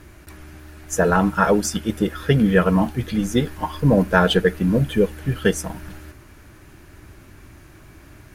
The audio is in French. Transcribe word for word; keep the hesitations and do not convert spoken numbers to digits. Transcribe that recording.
Sa lame a aussi été régulièrement utilisée en remontage avec des montures plus récentes.